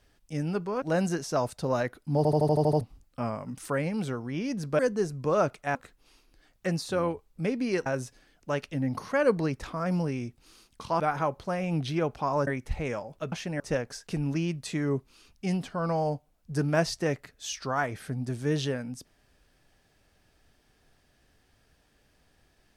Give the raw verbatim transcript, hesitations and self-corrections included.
in the book lends itself to like multiple um, frames or reads. But I read this book at, and so maybe it has like an incredibly timely call about how playing geopolitics tale of politics can lead to internal domestic strife and divisions.